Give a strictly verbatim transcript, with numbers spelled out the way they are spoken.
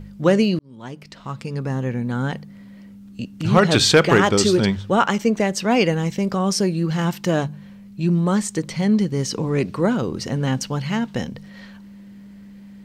Whether you like talking about it or not, you hard have to separate those to things. Well, I think that's right. And I think also you have to, you must attend to this or it grows. And that's what happened.